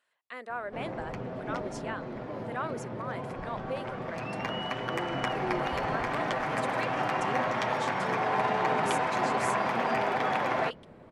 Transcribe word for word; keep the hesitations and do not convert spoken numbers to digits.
And I remember, when I was young, that I was admired for not being a great talker. The Queen, my mother, has frequently taken mention to me, such as you see, I'm a great